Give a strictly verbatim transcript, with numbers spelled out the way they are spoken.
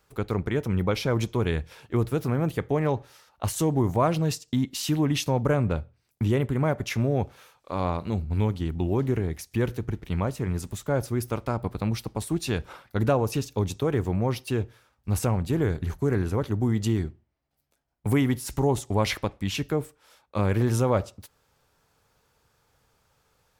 в котором при этом небольшая аудитория. И вот в этот момент я понял особую важность и силу личного бренда. Я не понимаю, почему э, ну, многие блогеры, эксперты, предприниматели не запускают свои стартапы, потому что, по сути, когда у вас есть аудитория, вы можете на самом деле легко реализовать любую идею. Выявить спрос у ваших подписчиков, э, реализовать